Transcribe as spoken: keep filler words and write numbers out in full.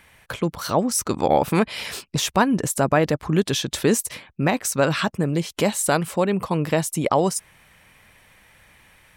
Club rausgeworfen. Spannend ist dabei der politische Twist. Maxwell hat nämlich gestern vor dem Kongress die Aus